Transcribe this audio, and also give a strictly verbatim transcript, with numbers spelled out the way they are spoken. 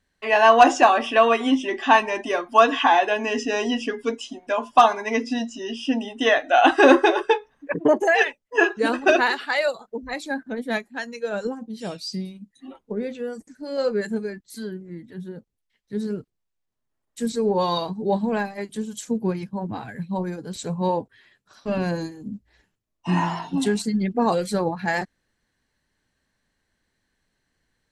原来我小时候我一直看着点播台的那些一直不停的放的那个剧集是你点的。然后还还有我还是很喜欢看那个蜡笔小新，我就觉得特别特别治愈，就是就是就是我我后来就是出国以后嘛，然后有的时候很嗯就是心情不好的时候，我还